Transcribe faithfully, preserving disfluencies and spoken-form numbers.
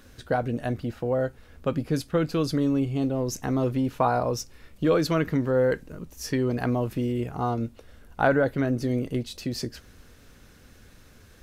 Just grabbed an M P four, but because Pro Tools mainly handles M L V files, you always want to convert to an M L V. Um, I would recommend doing H two sixty-four.